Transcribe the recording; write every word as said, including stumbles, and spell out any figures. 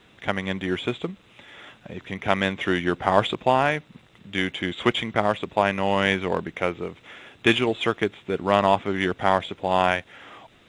coming into your system. It can come in through your power supply due to switching power supply noise or because of digital circuits that run off of your power supply,